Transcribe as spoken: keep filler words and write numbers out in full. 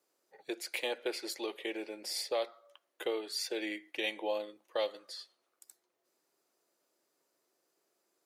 Its campus is located in Sotco City, Gangwon Province.